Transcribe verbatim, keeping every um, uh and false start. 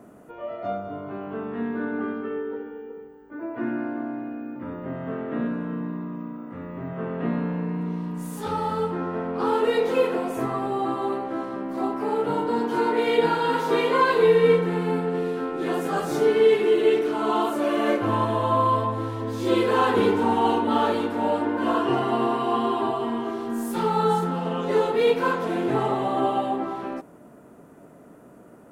呼びかけよう